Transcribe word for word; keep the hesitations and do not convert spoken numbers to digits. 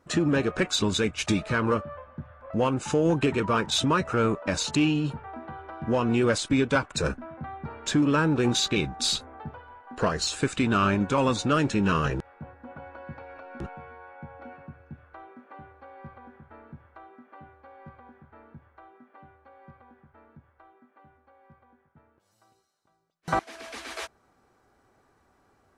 two megapixels H D camera, one four gigabyte micro S D, one U S B adapter, two landing skids. Price fifty-nine ninety-nine.